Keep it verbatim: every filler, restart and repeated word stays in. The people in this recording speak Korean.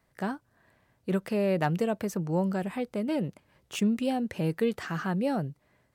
이렇게 남들 앞에서 무언가를 할 때는 준비한 백을 다 하면